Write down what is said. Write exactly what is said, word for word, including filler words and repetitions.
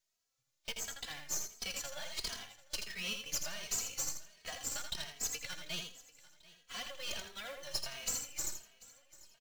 It sometimes takes a lifetime to create these biases that sometimes become innate. How do we unlearn those biases?